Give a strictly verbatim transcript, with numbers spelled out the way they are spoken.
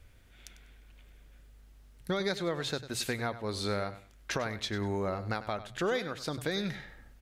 Well, I guess whoever set this thing up was uh, trying to uh, map out the terrain or something.